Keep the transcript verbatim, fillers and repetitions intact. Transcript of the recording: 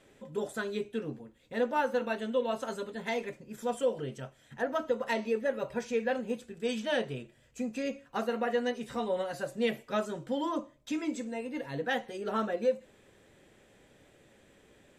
doxsan yeddi rubl. Yəni bu Azərbaycanda olası Azərbaycan həqiqətən iflasa uğrayacaq. Əlbəttə bu Əliyevlər və Paşayevlərin heç bir vecdanı deyil. Çünki Azərbaycandan ithal olan əsas neft, qazın pulu kimin cibinə gedir? Əlbəttə İlham Əliyev